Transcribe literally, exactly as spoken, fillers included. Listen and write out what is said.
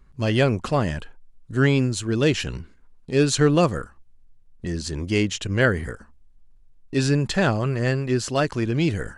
My young client, Green's relation, is her lover, is engaged to marry her, is in town and is likely to meet her.